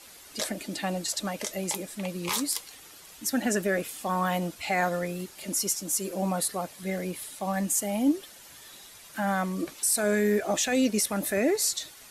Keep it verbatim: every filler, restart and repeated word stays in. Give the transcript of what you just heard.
different container just to make it easier for me to use. This one has a very fine, powdery consistency, almost like very fine sand. Um, so I'll show you this one first.